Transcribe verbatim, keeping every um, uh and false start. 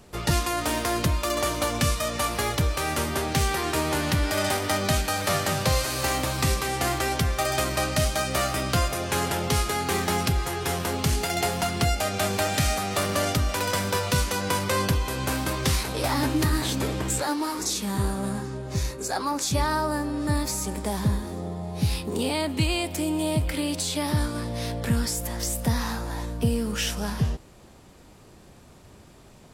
Замолчала, замолчала навсегда. Не биты, не кричала, просто встала и ушла.